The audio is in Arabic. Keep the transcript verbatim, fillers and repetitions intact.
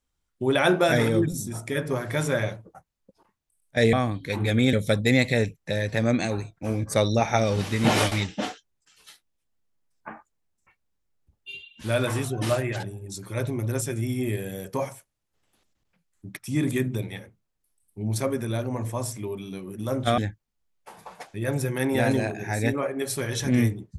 والعيال بقى ايوه تغني بالظبط. السيسكات وهكذا يعني. ايوه اه كانت جميله، فالدنيا كانت آه، تمام قوي ومتصلحه والدنيا جميله. لا لذيذ والله، يعني ذكريات المدرسة دي آه، تحفة كتير جدا يعني. ومسابقة الأجمل الفصل وال- واللانش، اه أيام زمان لا يعني، لا ومدرسين حاجات. الواحد نفسه يعيشها مم. تاني.